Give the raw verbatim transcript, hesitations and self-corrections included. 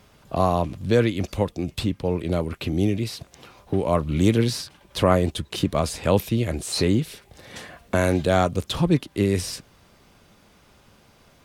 um, very important people in our communities who are leaders trying to keep us healthy and safe. And uh, the topic is